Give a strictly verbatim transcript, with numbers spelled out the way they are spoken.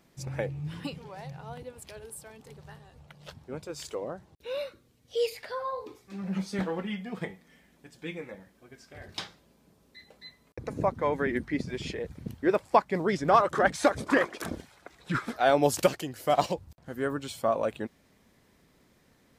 Wait. Wait, what? All I did was go to the store and take a bath. You went to the store? He's cold! Sarah, what are you doing? It's big in there. Look, it's scared. Get the fuck over it, you piece of shit. You're the fucking reason autocorrect sucks dick! You I almost ducking foul. Have you ever just felt like you're